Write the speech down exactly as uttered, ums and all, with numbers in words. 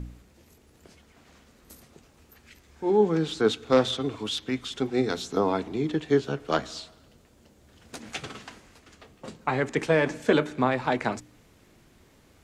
Who is this person who speaks to me as though I needed his advice? I have declared Philip my High Council.